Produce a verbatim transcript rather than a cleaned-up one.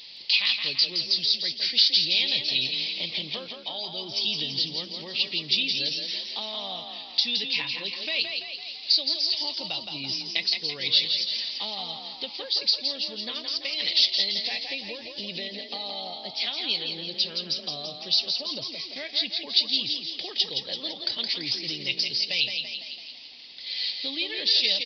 Catholics were to spread Christianity and convert all those heathens who weren't worshiping Jesus uh, to the Catholic faith. So let's talk about these explorations. Uh, the first explorers were not Spanish. In fact, they weren't even uh, Italian in the terms of Christopher Columbus. They're actually Portuguese. Portugal, that little country sitting next to Spain. The leadership